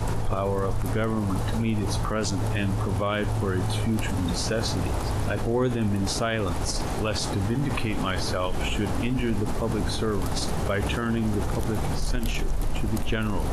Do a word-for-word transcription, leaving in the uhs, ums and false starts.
power of the government to meet its present and provide for its future necessities. I bore them in silence, lest to vindicate myself should injure the public servants by turning the public censure to the general.